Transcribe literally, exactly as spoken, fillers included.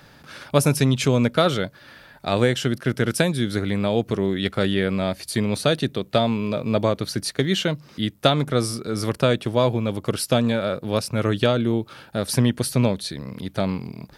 Власне, це нічого не каже, але якщо відкрити рецензію взагалі на оперу, яка є на офіційному сайті, то там набагато все цікавіше. І там якраз звертають увагу на використання, власне, роялю в самій постановці. І там